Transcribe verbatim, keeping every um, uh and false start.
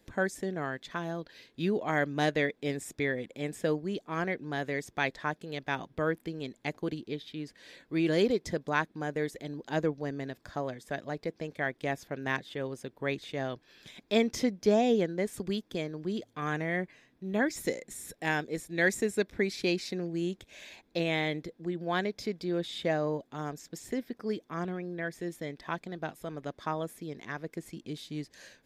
person or a child, you are mother in spirit. And so we honored mothers by talking about birthing and equity issues related to Black mothers and other women of color. So I'd like to thank our guests from that show. It was a great show. And today and this weekend, we honor nurses. Um, it's Nurses Appreciation Week, and we wanted to do a show um, specifically honoring nurses and talking about some of the policy and advocacy issues